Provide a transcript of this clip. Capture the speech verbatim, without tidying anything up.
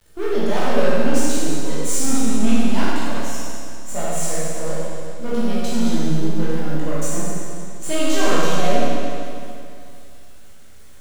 "We're the Delaware mystery that seems to be making out to us," said Sir Philip, looking at two gentlemen who were coming towards them. "Saint George, eh?"